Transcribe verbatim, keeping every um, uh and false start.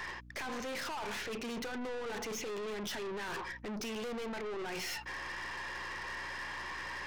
Cafodd ei chorff ei gludo nôl at ei theulu yn China yn dilyn ei marwolaeth.